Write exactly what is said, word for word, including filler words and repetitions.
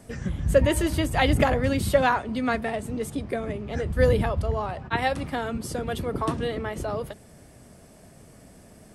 So this is just, I just got to really show out and do my best and just keep going, and it really helped a lot. I have become so much more confident in myself.